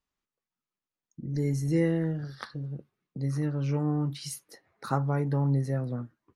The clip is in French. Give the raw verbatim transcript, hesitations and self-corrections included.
Les ergentistes travaillent dans les aires.